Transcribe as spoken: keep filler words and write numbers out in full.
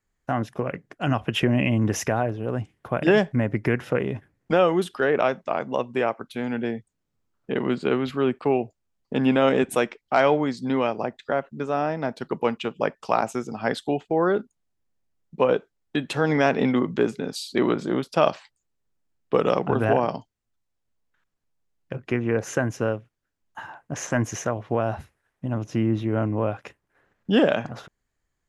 Sounds like an opportunity in disguise, really. Quite Yeah, maybe good for you. no, it was great. I I loved the opportunity. It was it was really cool. And you know, it's like I always knew I liked graphic design. I took a bunch of like classes in high school for it, but it, turning that into a business, it was it was tough, but uh, I bet worthwhile. it'll give you a sense of a sense of self-worth, being able to use your own work. Yeah, That's